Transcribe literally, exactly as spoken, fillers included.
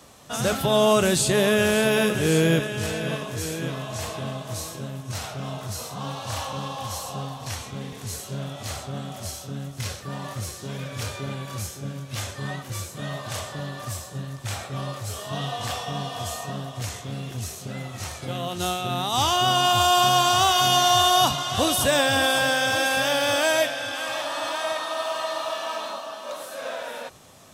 سفارش